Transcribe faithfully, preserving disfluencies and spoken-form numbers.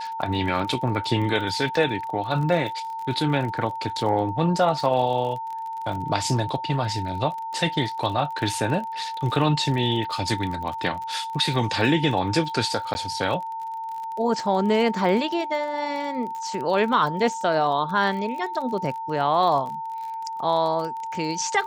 아니면 조금 더 긴 글을 쓸 때도 있고 한데 요즘엔 그렇게 좀 혼자서 약간 맛있는 커피 마시면서 책 읽거나 글 쓰는 좀 그런 취미 가지고 있는 것 같아요. 혹시 그럼 달리기는 언제부터 시작하셨어요? 오, 저는 달리기는 지- 얼마 안 됐어요. 한 일 년 정도 됐고요. 어, 그 시작